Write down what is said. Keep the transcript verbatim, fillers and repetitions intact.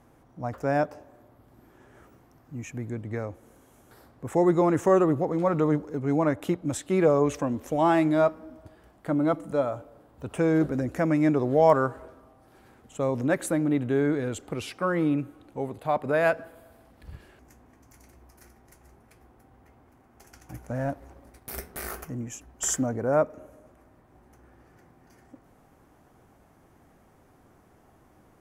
like that. You should be good to go. Before we go any further, we, what we want to do is we want to keep mosquitoes from flying up, coming up the, the tube and then coming into the water. So the next thing we need to do is put a screen over the top of that, like that. Then you snug it up.